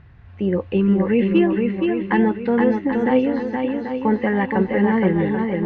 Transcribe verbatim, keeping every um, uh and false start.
Amy Rayfield anotó dos ensayos contra la campeona del mundo.